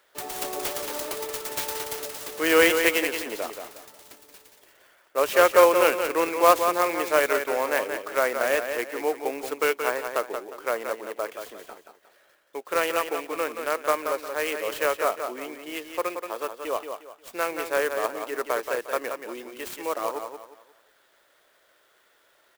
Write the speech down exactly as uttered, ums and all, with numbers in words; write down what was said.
부여의 책임 있습니다. 러시아가 오늘 드론과 순항미사일을 동원해 우크라이나에 대규모 공습을 가했다고 우크라이나군이 밝혔습니다. 우크라이나 공군은 이날 밤 사이 러시아가 무인기 서른다섯 기와 순항미사일 사십 기를 발사했다며 무인기 이십구